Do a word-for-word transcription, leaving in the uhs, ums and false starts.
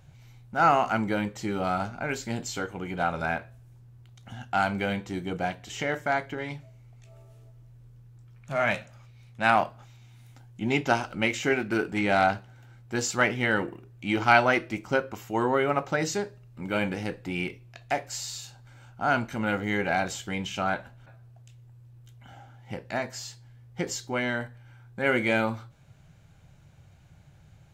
Now I'm going to, uh, I'm just going to hit circle to get out of that. I'm going to go back to Share Factory. Alright, now you need to make sure that the, the uh, this right here, you highlight the clip before where you want to place it. I'm going to hit the X. I'm coming over here to add a screenshot. Hit X, hit square. There we go.